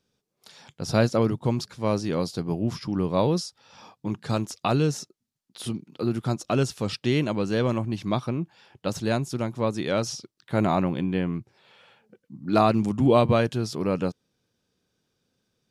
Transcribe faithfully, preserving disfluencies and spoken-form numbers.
Das heißt aber, du kommst quasi aus der Berufsschule raus und kannst alles, zum, also du kannst alles verstehen, aber selber noch nicht machen. Das lernst du dann quasi erst, keine Ahnung, in dem Laden, wo du arbeitest oder das.